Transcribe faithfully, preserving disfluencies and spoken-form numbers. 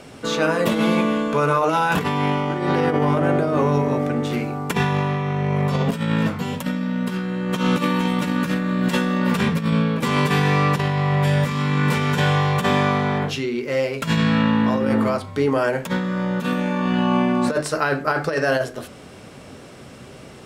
Shiny, but all I really wanna know, open G. G, A, all the way across, B minor. So that's, I, I play that as the